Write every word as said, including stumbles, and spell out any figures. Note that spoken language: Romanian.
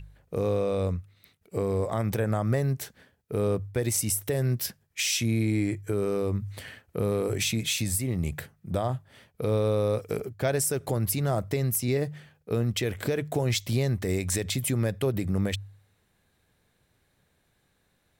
uh, uh, antrenament uh, persistent și, uh, uh, și, și zilnic, da? uh, care să conțină, atenție, încercări conștiente, exercițiu metodic, numește